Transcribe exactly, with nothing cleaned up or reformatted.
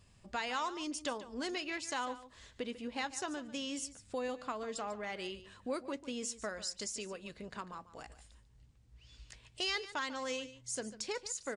By all means, don't limit yourself, but if you have some of these foil colors already, work with these first to see what you can come up with. And finally, some tips for